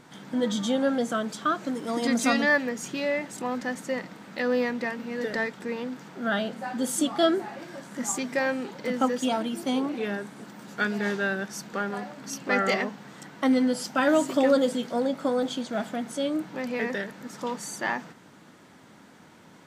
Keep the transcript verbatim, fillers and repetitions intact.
And the jejunum is on top, and the ileum the is on the... jejunum is here, small intestine, ileum down here, the dark green. Right. The cecum? The cecum is the pokey outy thing? Yeah, under the spinal spiral. Right there. And then the spiral cecum. colon is the only colon she's referencing. Right here, right there. This whole sac.